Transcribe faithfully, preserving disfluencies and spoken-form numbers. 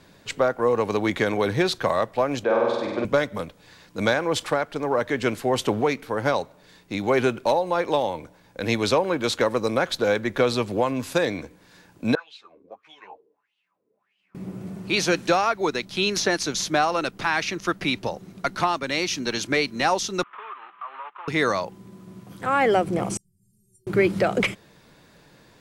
Back road over the weekend when his car plunged down a steep embankment. The man was trapped in the wreckage and forced to wait for help. He waited all night long, and he was only discovered the next day because of one thing. Nelson Waputo. He's a dog with a keen sense of smell and a passion for people, a combination that has made Nelson the Poodle a local hero. I love Nelson. Great dog.